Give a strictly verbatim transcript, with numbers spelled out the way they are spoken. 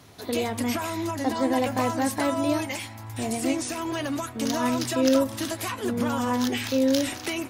चलिए आपने सबसे पहले फाइव बाई फाइव लिया, वन टू वन टू